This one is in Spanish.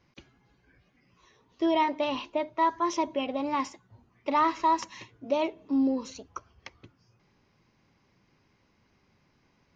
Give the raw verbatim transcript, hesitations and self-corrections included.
Durante esta etapa se pierden las trazas del músico.